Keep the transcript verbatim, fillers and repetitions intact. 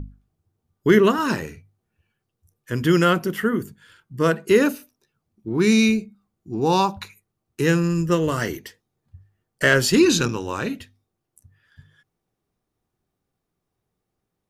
we lie and do not the truth. But if we walk in the light, as he's in the light,